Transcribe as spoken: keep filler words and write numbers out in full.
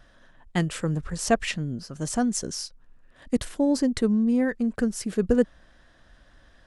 and from the perceptions of the senses, it falls into mere inconceivability.